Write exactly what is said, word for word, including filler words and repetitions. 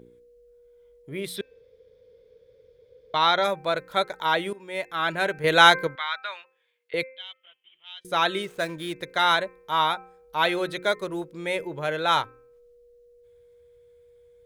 विश्वविद्यालय बारह बरखक आयुमे आन्हर भेलाक बादहुँ एकटा प्रतिभाशाली सङ्गीतकार आ आयोजकक रूपमे उभरलाह।